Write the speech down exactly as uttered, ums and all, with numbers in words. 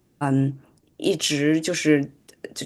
嗯，一直就是就